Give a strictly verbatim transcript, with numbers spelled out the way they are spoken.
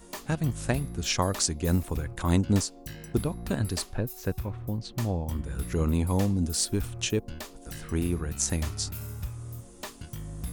Having thanked the sharks again for their kindness, the doctor and his pet set off once more on their journey home in the swift ship with the three red sails.